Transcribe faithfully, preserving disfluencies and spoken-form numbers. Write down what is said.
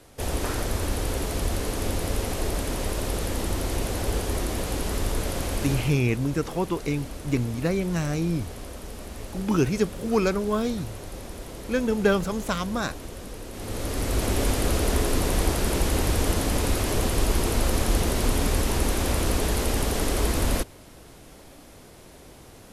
ติเหตุมึงจะโทษตัวเองอย่างนี้ได้ยังไงกูเบื่อที่จะพูดแล้วนะเว้ยเรื่องเดิมๆซ้ำๆอ่ะ